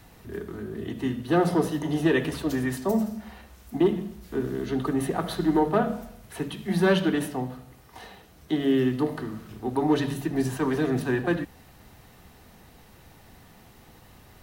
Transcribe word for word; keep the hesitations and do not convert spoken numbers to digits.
euh, été bien sensibilisé à la question des estampes, mais euh, je ne connaissais absolument pas cet usage de l'estampe. Et donc, euh, au moment où j'ai visité le musée Savoisien, je ne savais pas du